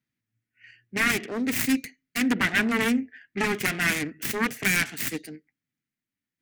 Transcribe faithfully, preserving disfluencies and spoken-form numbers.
Nei it ûndersyk en de behanneling bliuwt hja mei in soad fragen sitten.